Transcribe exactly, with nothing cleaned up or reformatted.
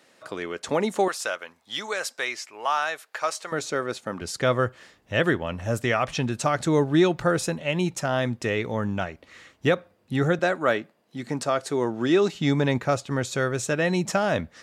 Luckily, with twenty-four seven U S-based live customer service from Discover, everyone has the option to talk to a real person anytime, day or night. Yep, you heard that right. You can talk to a real human in customer service at any time.